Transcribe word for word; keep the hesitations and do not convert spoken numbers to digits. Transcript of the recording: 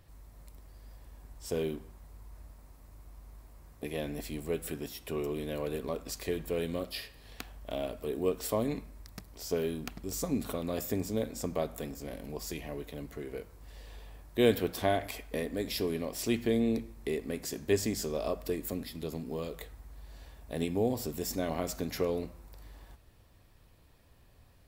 So again, if you've read through the tutorial, you know I don't like this code very much, uh, but it works fine. So there's some kind of nice things in it and some bad things in it, and we'll see how we can improve it. Go into attack, it makes sure you're not sleeping, it makes it busy so that update function doesn't work anymore, so this now has control.